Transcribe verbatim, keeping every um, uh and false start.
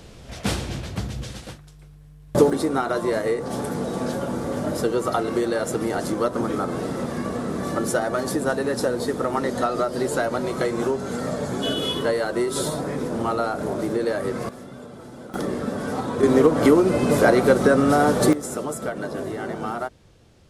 थोडीशी नाराजी आहे, सगळंच आलबेल आहे असं मी अजिबात म्हणणार नाही. पण साहेबांशी झालेल्या चर्चेप्रमाणे काल रात्री साहेबांनी काही निरोप, काही आदेश मला दिलेले आहेत. ते निरोप घेऊन कार्यकर्त्यांची समज काढण्यासाठी आणि महाराष्ट्र